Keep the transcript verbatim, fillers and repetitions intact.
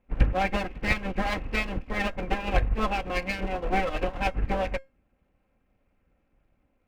So I go to stand and drive, standing straight up and down. I still have my hand on the wheel. I don't have to feel like